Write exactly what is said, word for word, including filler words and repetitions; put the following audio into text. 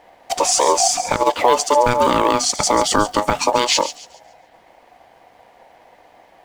Disease have increased in many areas as a result of vaccination.